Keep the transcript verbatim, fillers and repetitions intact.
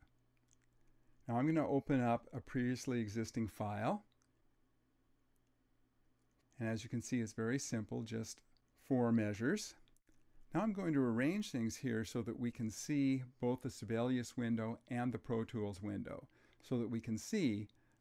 Now I'm going to open up a previously existing file. And as you can see, it's very simple, just four measures. Now I'm going to arrange things here so that we can see both the Sibelius window and the Pro Tools window, so that we can see